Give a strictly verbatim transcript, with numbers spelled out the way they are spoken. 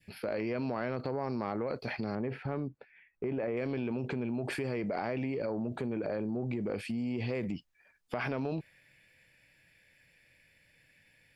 في ايام معينه طبعا مع الوقت احنا هنفهم ايه الايام اللي ممكن الموج فيها يبقى عالي او ممكن ال- الموج يبقى فيه هادي. فاحنا ممكن